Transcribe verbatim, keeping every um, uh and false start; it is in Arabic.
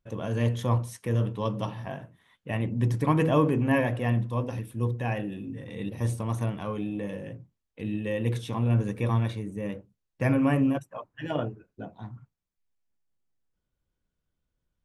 بتبقى زي تشارتس كده بتوضح آه، يعني بتتربط قوي بدماغك، يعني بتوضح الفلو بتاع ال- الحصة مثلا، او الليكتشر اللي انا بذاكرها ماشي ازاي. تعمل مايند مابس او حاجة ولا لا؟